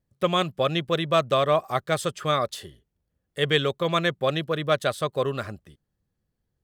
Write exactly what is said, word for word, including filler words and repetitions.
ବର୍ତ୍ତମାନ୍ ପନିପରିବା ଦର ଆକାଶଛୁଆଁ ଅଛି । ଏବେ ଲୋକମାନେ ପନିପରିବା ଚାଷ କରୁନାହାନ୍ତି ।